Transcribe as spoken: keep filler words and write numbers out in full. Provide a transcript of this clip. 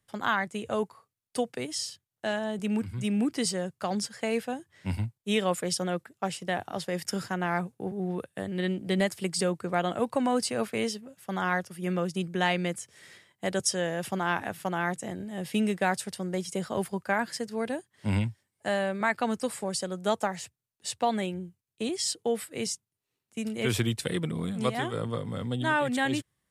van Aert, die ook top is. Uh, die, moet, mm-hmm. die moeten ze kansen geven. Mm-hmm. Hierover is dan ook, als, je daar, als we even teruggaan naar hoe, de, de Netflix-docu, waar dan ook commotie over is. Van Aert of Jumbo is niet blij met hè, dat ze Van Aert, Van Aert en uh, Vingegaard soort van een beetje tegenover elkaar gezet worden. Mm-hmm. Uh, maar ik kan me toch voorstellen dat daar spanning is. Of is die... Tussen die twee bedoel je? Wat, ja. uh, uh, uh, nou, nou niet